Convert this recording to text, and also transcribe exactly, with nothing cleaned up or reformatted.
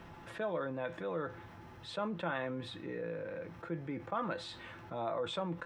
filler, and that filler sometimes uh, could be pumice uh, or some